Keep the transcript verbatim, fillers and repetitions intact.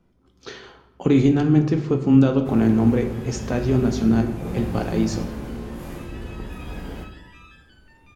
Originalmente fue fundado con el nombre Estadio Nacional El Paraíso.